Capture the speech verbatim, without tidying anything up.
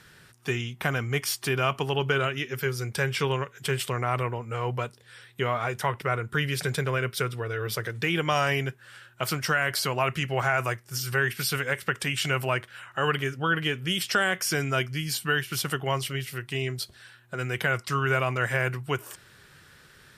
they kind of mixed it up a little bit. If it was intentional or, intentional or not, I don't know. But, you know, I talked about in previous Nintendo Land episodes where there was like a data mine of some tracks. So a lot of people had like this very specific expectation of like, all right, we're going to get, we're going to get these tracks and like these very specific ones from these specific games. And then they kind of threw that on their head with